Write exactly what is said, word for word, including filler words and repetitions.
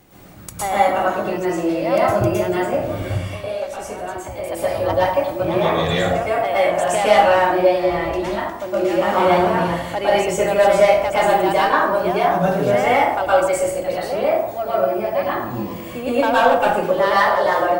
Eh, parlato di gimnasia, di gimnasia, Sergio Lagacche, per Scherra Mireia Igna, per iniciativa Roger Casamitjana, bon dia, Roger, pel P S C P S C, molt bon dia, Pere, i pel Partit Popular, l'Àlvaro